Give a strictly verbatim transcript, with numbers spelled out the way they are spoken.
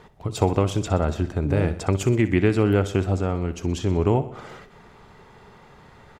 저보다 훨씬 잘 아실 텐데 네. 장충기 미래전략실 사장을 중심으로